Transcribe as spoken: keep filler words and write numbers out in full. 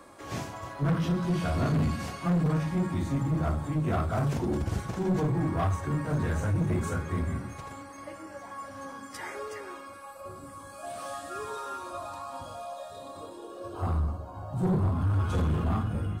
नक्षत्र शाला में हम वर्ष के किसी भी रात्रि के आकाश को हूबहू वास्तविकता जैसा ही देख सकते हैं। हाँ, वो हमारा चंद्रमा है।